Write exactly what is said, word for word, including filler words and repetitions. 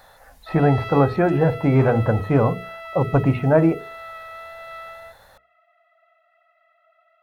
Si la instal·lació ja estiguera en tensió, el peticionari